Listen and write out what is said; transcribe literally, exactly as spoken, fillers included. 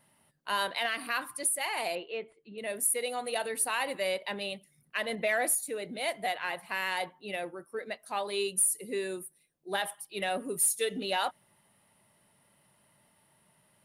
Um, and I have to say, it's, you know, sitting on the other side of it, I mean, I'm embarrassed to admit that I've had, you know, recruitment colleagues who've left, you know, who've stood me up